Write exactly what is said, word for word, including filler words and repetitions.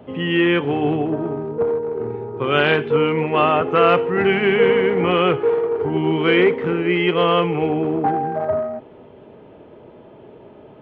Pierrot, prête-moi ta plume pour écrire un mot.